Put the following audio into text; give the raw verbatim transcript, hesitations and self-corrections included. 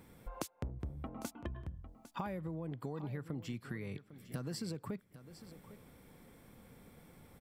Hi everyone, Gordon here from G Create. Now this is a quick